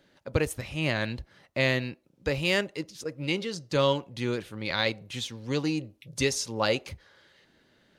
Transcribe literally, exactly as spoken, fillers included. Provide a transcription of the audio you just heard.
but it's the hand. And the hand, it's like ninjas don't do it for me. I just really dislike